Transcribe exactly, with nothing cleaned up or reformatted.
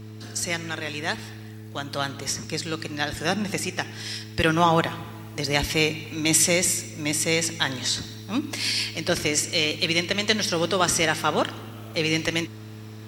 sean una realidad cuanto antes, que es lo que la ciudad necesita, pero no ahora, desde hace meses, meses, años. Entonces, eh, evidentemente nuestro voto va a ser a favor, evidentemente